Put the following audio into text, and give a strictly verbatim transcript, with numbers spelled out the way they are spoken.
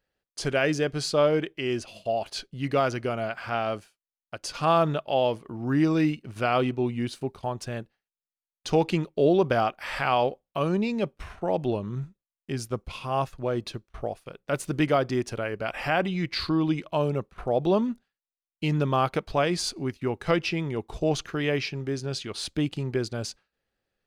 Today's episode is hot. You guys are going to have a ton of really valuable, useful content talking all about how owning a problem is the pathway to profit. That's the big idea today, about how do you truly own a problem in the marketplace with your coaching, your course creation business, your speaking business.